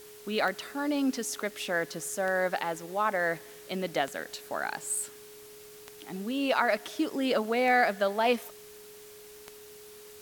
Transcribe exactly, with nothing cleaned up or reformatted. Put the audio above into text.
We are turning to Scripture to serve as water in the desert for us. And we are acutely aware of the life